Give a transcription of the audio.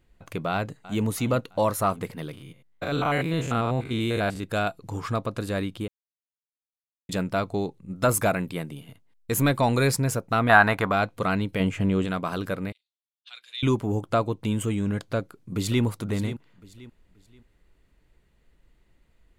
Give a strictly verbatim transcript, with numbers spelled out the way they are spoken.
کے بعد یہ مصیبت اور صاف دکھنے لگی ہے۔ لاڑی نے چناؤں کے لیے راجیہ کا گھوشنا پتر جاری کیا، جنتا کو دس گارنٹیاں دی ہیں۔ اس میں کانگریس نے سत्ता میں آنے کے بعد پرانی پینشن یوجنا بحال کرنے، ہر گھریلو اپبھوکتا کو تین سو یونٹ تک بجلی مفت دینے،